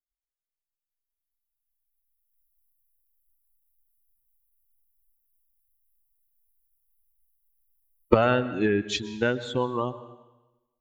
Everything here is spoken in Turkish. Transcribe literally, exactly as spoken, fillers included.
Ben e, Çin'den sonra